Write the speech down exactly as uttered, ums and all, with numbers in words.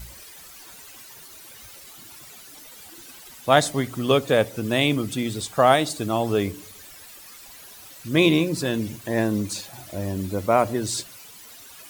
Last week we looked at the name of Jesus Christ and all the meanings and and and about His